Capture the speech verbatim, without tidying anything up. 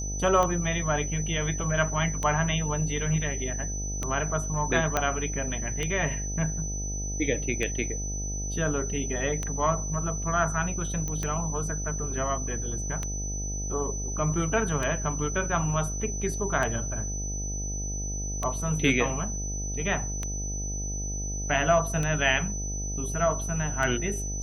चलो अभी मेरी बारी, क्योंकि अभी तो मेरा पॉइंट बढ़ा नहीं, वन जीरो ही रह गया है। तुम्हारे पास मौका है बिल्कुल। बराबरी करने का, ठीक है? ठीक है ठीक है ठीक है। चलो ठीक है, एक बहुत मतलब थोड़ा आसानी क्वेश्चन पूछ रहा हूँ, हो सकता है तुम जवाब दे दो इसका। तो कंप्यूटर जो है, कंप्यूटर का मस्तिष्क किसको कहा जाता है? ऑप्शंस ठीक देता है। हूँ मैं, ठीक है? पहला ऑप्शन है रैम, दूसरा ऑप्शन है हार्ड हम्म। डिस्क,